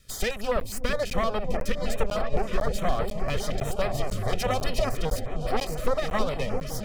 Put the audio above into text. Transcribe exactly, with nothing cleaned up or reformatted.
Savior of Spanish Harlem continues to mount New York's heart as she dispenses vigilante justice just for the holidays.